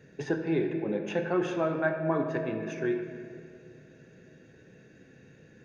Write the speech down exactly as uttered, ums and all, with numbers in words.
This appeared when the Czechoslovak motor industry